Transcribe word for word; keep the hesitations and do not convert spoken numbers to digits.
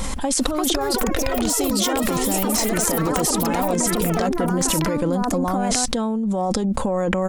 I suppose you are prepared to see jumpy things, he said with a smile as he conducted Mister Briggerland along a stone-vaulted corridor.